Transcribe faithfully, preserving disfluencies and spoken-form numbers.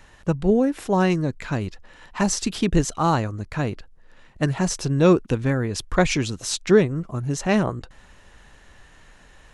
The boy flying a kite has to keep his eye on the kite, and has to note the various pressures of the string on his hand.